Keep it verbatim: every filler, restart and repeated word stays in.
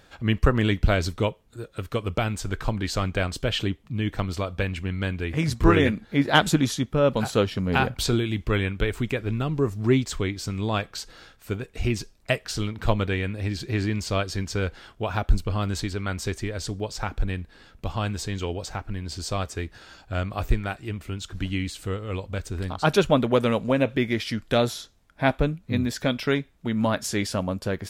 I mean, Premier League players have got have got the banter, the comedy sign down, especially newcomers like Benjamin Mendy. He's brilliant. brilliant. He's absolutely superb on a- social media. Absolutely brilliant. But if we get the number of retweets and likes for the, his excellent comedy and his his insights into what happens behind the scenes at Man City as to what's happening behind the scenes or what's happening in society, um, I think that influence could be used for a lot better things. I just wonder whether or not when a big issue does happen in mm. this country, we might see someone take a